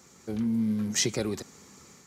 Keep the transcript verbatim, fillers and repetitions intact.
sikerült